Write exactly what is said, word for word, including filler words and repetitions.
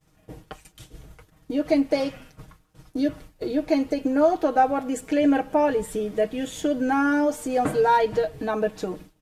You can take you you can take note of our disclaimer policy that you should now see on slide number two.